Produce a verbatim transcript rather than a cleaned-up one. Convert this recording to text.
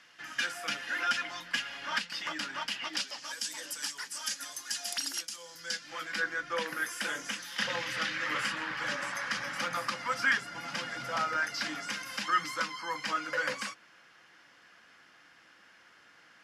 Rims and chrome on the Benz.